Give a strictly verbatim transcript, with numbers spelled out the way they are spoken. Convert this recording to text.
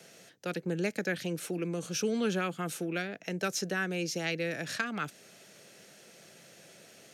Dat ik me lekkerder ging voelen, me gezonder zou gaan voelen. En dat ze daarmee zeiden, uh, ga maar.